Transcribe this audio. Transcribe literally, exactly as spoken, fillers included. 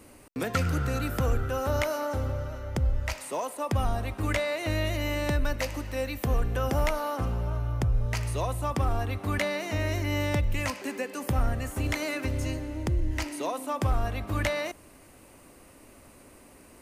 मैं देखूं तेरी फोटो सौ सौ बार कुड़े, मैं देखूं तेरी फोटो सौ सौ बार कुड़े, के उठदे तूफान सीने विच सौ सौ बार कुड़े।